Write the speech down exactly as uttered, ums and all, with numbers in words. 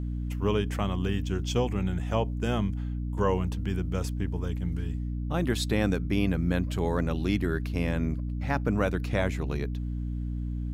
really trying to lead your children and help them grow and to be the best people they can be. I understand that being a mentor and a leader can happen rather casually. At